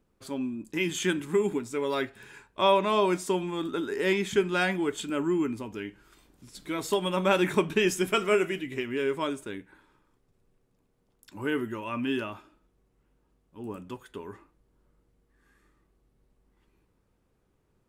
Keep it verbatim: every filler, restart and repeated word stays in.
some ancient ruins. They were like, oh no, it's some ancient language in a ruin or something. It's gonna summon a magical beast. It felt very video game. Yeah, you find this thing. Oh, here we go. Amiya. Oh, a doctor.